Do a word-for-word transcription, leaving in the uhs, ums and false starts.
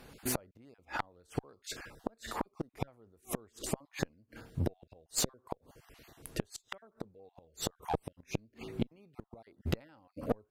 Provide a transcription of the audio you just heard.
brief idea of how this works, let's quickly cover the first function, bullet hole circle. To start the bullet hole circle function, you need to write down or